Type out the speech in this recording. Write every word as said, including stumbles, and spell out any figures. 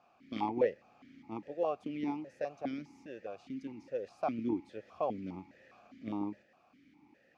八位啊。不过中央三加四的新政策上路之后呢，呃